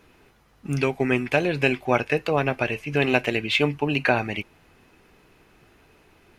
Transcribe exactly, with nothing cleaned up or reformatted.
Documentales del cuarteto han aparecido en la televisión pública americana.